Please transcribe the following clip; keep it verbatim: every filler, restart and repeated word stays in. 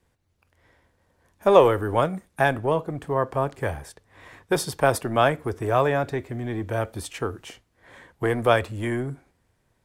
Hello everyone, and welcome to our podcast. This is Pastor Mike with the Aliante Community Baptist Church. We invite you